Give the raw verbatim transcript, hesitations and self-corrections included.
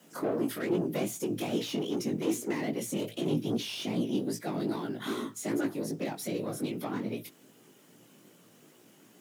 calling for an investigation into this matter to see if anything shady was going on. Sounds like he was a bit upset he wasn't invited.